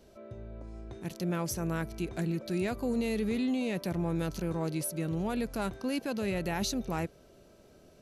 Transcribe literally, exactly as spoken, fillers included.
Artimiausią naktį Alytuje, Kaune ir Vilniuje termometrai rodys vienuolika, Klaipėdoje dešimt laipsnių.